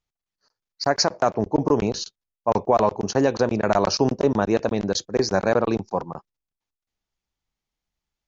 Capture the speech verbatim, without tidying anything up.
S'ha acceptat un compromís pel qual el Consell examinarà l'assumpte immediatament després de rebre l'informe.